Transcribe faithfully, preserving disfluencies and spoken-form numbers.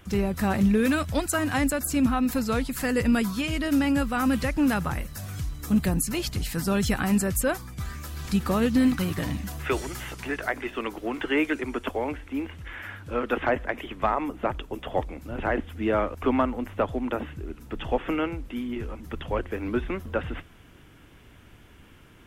D R K in Löhne und sein Einsatzteam haben für solche Fälle immer jede Menge warme Decken dabei. Und ganz wichtig für solche Einsätze, die goldenen Regeln. Für uns gilt eigentlich so eine Grundregel im Betreuungsdienst. Das heißt eigentlich warm, satt und trocken. Das heißt, wir kümmern uns darum, dass Betroffenen, die betreut werden müssen, dass es